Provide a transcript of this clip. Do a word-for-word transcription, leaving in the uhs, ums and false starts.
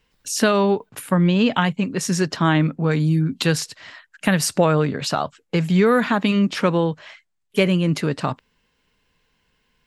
So for me, I think this is a time where you just kind of spoil yourself. If you're having trouble getting into a topic,